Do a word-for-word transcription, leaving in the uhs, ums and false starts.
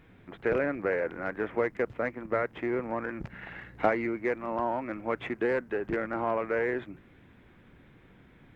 I'm still in bed, and I just wake up thinking about you and wondering how you were getting along and what you did uh, during the holidays. And